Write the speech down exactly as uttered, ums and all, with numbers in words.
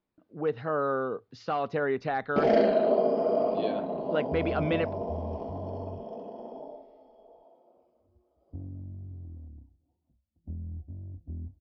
with her solitary attacker. Yeah. Like maybe a minute.